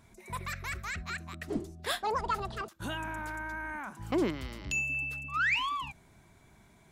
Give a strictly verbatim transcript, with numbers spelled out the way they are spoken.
I want the governor to come. Hmm.